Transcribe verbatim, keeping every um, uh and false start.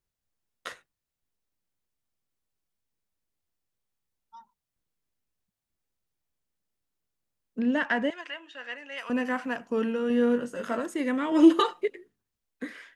لا، دايما تلاقيهم مشغلين اللي هي ونجحنا كله يرقص. خلاص يا جماعة والله.